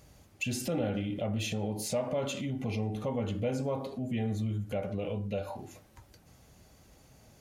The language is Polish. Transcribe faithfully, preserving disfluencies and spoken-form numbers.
"Przystanęli, aby się odsapać i uporządkować bezład uwięzłych w gardle oddechów."